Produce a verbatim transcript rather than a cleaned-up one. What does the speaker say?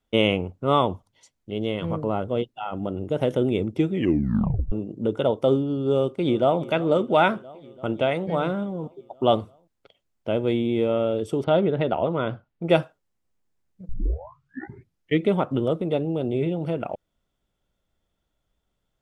nhàng đúng không, nhẹ nhàng, hoặc Ừ. là coi là mình có thể thử nghiệm trước, ví dụ mình đừng có đầu tư ờ, cái gì đó một cách lớn quá, hoành tráng Ừ. quá một lần, tại vì ờ, xu thế thì nó thay đổi mà, đúng chưa? Cái kế hoạch đường lối kinh doanh của mình như thế không thay đổi.